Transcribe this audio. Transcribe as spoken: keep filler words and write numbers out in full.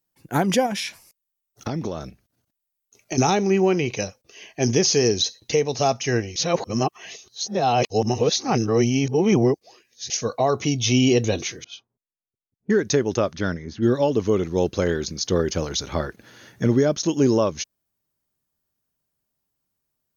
I'm Josh. I'm Glenn. And I'm Lee Wanika. And this is Tabletop Journeys. For R P G adventures. Here at Tabletop Journeys, we are all devoted role players and storytellers at heart, and we absolutely love